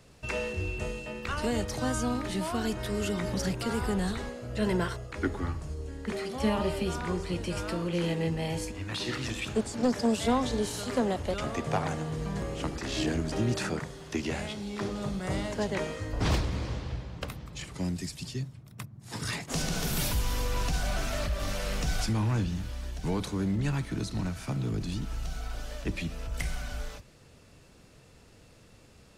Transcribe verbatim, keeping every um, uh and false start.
Tu vois, il y a trois ans, j'ai foiré tout, je rencontrais que des connards. J'en ai marre. De quoi? Le Twitter, le Facebook, les textos, les M M S. Mais ma chérie, je suis... Les types dans ton genre, je les fuis comme la pète. J'en t'es parano. J'en t'es jalouse, limite folle. Dégage. Toi d'abord. Je peux quand même t'expliquer? Arrête. C'est marrant la vie. Vous retrouvez miraculeusement la femme de votre vie, et puis...